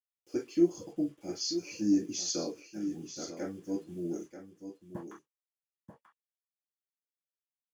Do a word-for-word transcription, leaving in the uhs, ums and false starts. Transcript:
Cliciwch o gwmpas y llun isod er mwyn darganfod mwy.